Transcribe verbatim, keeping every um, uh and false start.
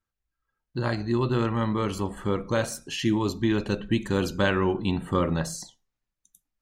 Like the other members of her class, she was built at Vickers Barrow in Furness.